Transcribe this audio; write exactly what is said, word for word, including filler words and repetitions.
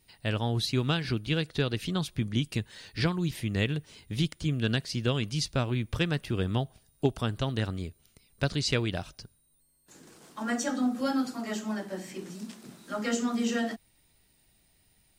Elle rend aussi hommage au directeur des finances publiques, Jean-Louis Funel, victime d'un accident et disparu prématurément au printemps dernier. Patricia Willart. En matière d'emploi, notre engagement n'a pas faibli. L'engagement des jeunes